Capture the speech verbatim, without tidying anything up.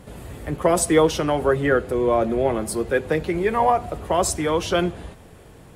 and crossed the ocean over here to uh, New Orleans with it, thinking, you know what, across the ocean,